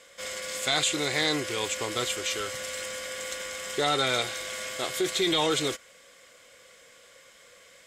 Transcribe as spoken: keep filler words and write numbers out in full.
Faster than hand bilge pump, that's for sure. Got uh, about fifteen dollars in the